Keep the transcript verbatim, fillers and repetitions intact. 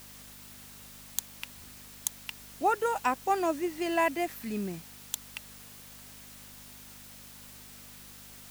Wodo akpono vivi la ɖe fli me.